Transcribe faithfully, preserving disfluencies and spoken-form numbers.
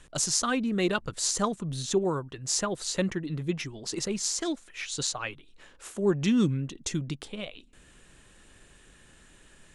A society made up of self-absorbed and self-centered individuals is a selfish society, foredoomed to decay.